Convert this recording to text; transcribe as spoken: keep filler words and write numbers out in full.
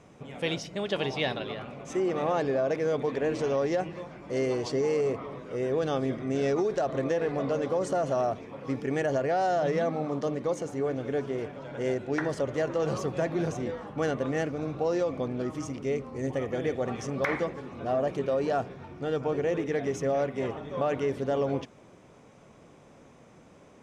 Felicidad, mucha felicidad en realidad. Sí, más vale, la verdad que no lo puedo creer yo todavía. Eh, llegué, eh, bueno, a mi, mi debut, a aprender un montón de cosas, a mis primeras largadas, digamos, un montón de cosas y bueno, creo que eh, pudimos sortear todos los obstáculos y bueno, terminar con un podio, con lo difícil que es en esta categoría, cuarenta y cinco autos. La verdad es que todavía no lo puedo creer y creo que se va a ver que, va a haber que disfrutarlo mucho.